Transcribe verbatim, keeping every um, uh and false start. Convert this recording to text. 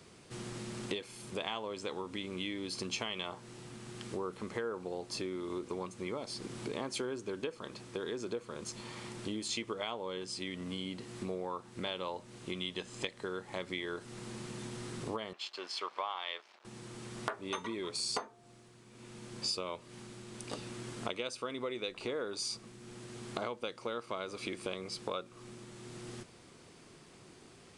if the alloys that were being used in China were comparable to the ones in the U S. The answer is they're different. There is a difference. You use cheaper alloys, you need more metal, you need a thicker, heavier wrench to survive the abuse. So I guess for anybody that cares, I hope that clarifies a few things, but